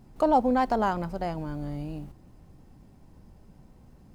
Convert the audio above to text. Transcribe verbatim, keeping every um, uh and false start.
ก็เราเพิ่งได้ตารางนักแสดงมาไง